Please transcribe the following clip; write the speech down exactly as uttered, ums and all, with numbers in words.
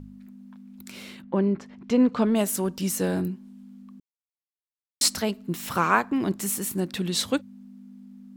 Und dann kommen ja so diese anstrengenden Fragen und das ist natürlich rück